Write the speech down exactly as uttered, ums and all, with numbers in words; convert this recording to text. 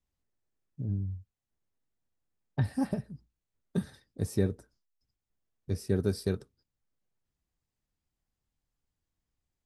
Mm. Es cierto, es cierto, es cierto.